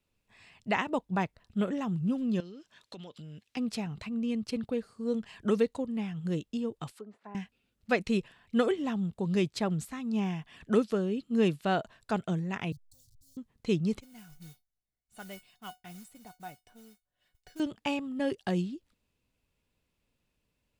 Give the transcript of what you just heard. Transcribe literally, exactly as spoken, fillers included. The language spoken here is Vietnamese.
đã bộc bạch nỗi lòng nhung nhớ của một anh chàng thanh niên trên quê hương đối với cô nàng người yêu ở phương xa. Vậy thì nỗi lòng của người chồng xa nhà đối với người vợ còn ở lại thì như thế nào nhỉ? Sau đây Ngọc Ánh xin đọc bài thơ Thương Em Nơi Ấy.